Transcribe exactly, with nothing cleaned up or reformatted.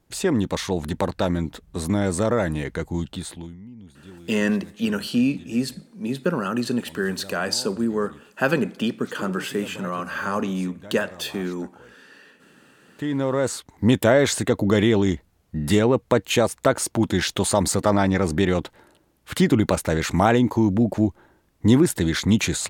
всем не пошел в департамент, зная заранее, какую кислую мину сделает. And, you know, he, he's, he's been around, he's an experienced guy, so we were having a deeper conversation around how do you get to... Ты иной раз метаешься, как угорелый, дело подчас так спутаешь, что сам сатана не разберет. В титуле поставишь маленькую букву, не выставишь ни числа.